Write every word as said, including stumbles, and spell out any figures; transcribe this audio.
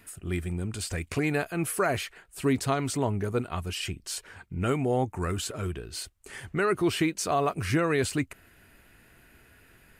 leaving them to stay cleaner and fresh three times longer than other sheets. No more gross odours. Miracle sheets are luxuriously